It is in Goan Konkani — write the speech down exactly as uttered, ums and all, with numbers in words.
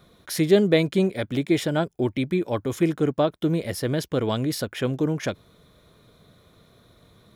ऑक्सिजन बँकिंग ऍप्लिकेशनाक ओटीपी ऑटोफिल करपाक तुमी एसएमएस परवानगी सक्षम करूंक शक